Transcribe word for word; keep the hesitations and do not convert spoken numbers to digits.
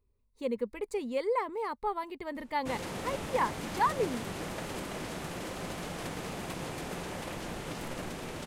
எனக்கு பிடிச்ச எல்லாமே அப்பா வாங்கிட்டு வந்திருக்காங்க. ஐயா ஜாலி!